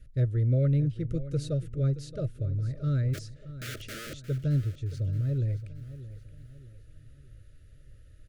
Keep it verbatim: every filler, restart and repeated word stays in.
Every morning he put the soft white stuff on my eyes, changed the bandages on my leg.